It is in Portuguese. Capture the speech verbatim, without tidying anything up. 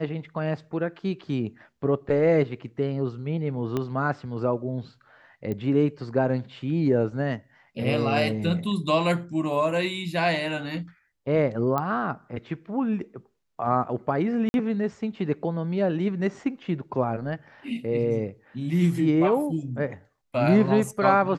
a gente conhece por aqui, que protege, que tem os mínimos, os máximos, alguns é, direitos, garantias, né? É, lá é É, tantos dólares por hora e já era, né? é lá é tipo li- a- o país livre nesse sentido, economia livre nesse sentido, claro, né? É, se Livre para eu é, livre lascar o para